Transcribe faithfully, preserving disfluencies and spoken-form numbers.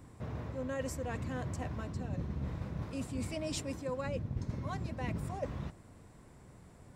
you'll notice that I can't tap my toe. If you finish with your weight on your back foot,